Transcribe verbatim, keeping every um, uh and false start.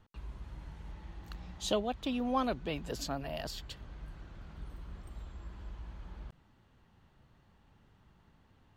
So what do you want of me? The son asked.